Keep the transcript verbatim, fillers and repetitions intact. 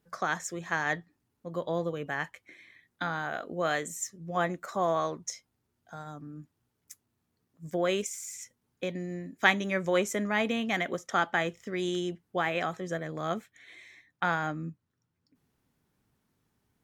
class we had, we'll go all the way back, uh, was one called um, Voice in Finding Your Voice in Writing, and it was taught by three Y A authors that I love. Um,